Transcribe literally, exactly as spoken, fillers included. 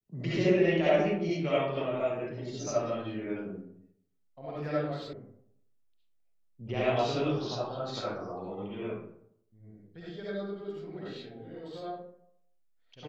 Bir kere denk geldik. İlk round'da kaybettiğim için senden özür diliyorum. Ama diğer maçta mı? Diğer maçları fırsattan çıkarttılar. Onu biliyorum. Hmm. Peki genelde böyle turnuva işi mi oluyor yoksa